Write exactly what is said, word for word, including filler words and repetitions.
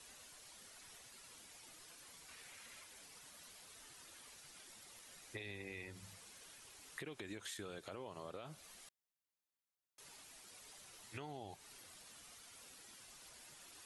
Eh, creo que dióxido de carbono, ¿verdad? No.